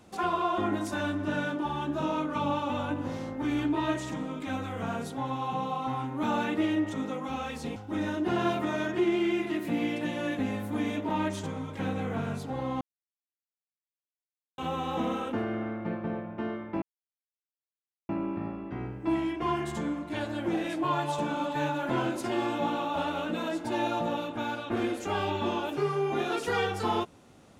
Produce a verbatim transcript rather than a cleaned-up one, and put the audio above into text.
Down and send them on the run. We march together as one, right into the rising. We'll never be defeated if we march together as one. We march together, we march together until, until the battle is won. We'll transform.